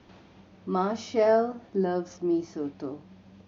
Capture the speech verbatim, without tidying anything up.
Machelle loves Mee Soto